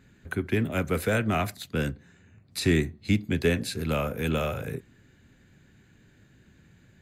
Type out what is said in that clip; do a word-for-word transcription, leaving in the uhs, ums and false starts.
købte ind, og jeg var færdig med aftensmaden til Hit med dans, eller... eller